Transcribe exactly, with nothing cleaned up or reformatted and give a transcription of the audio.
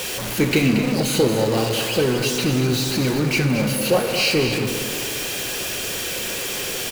The game also allows players to use the original flat shading.